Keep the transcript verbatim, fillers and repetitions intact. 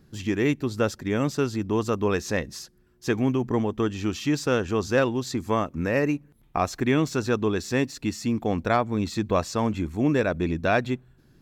os direitos das crianças e dos adolescentes. Segundo o promotor de justiça José Lucivan Neri, as crianças e adolescentes que se encontravam em situação de vulnerabilidade